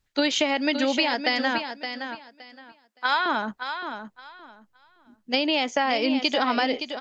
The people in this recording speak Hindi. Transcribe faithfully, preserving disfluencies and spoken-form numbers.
तो इस शहर में जो भी आता है ना। हाँ। नहीं नहीं, ऐसा है इनके जो हमारे